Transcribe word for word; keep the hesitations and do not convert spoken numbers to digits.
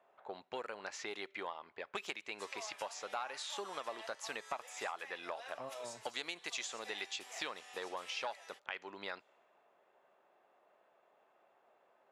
comporre una serie più ampia, poiché ritengo che si possa dare solo una valutazione parziale dell'opera. Oh. Ovviamente ci sono delle eccezioni, dai one shot ai volumi antichi.